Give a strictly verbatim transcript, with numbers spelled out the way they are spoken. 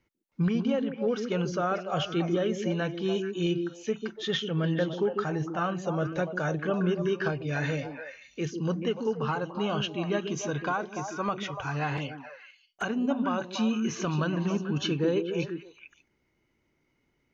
Media reports के अनुसार ऑस्ट्रेलियाई सेना के एक सिख शिष्टमंडल को खालिस्तान समर्थक कार्यक्रम में देखा गया है। इस मुद्दे को भारत ने ऑस्ट्रेलिया की सरकार के समक्ष उठाया है। अरिंदम बागची इस संबंध में पूछे गए एक